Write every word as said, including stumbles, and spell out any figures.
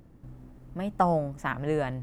ไม่ตรงสามเดือน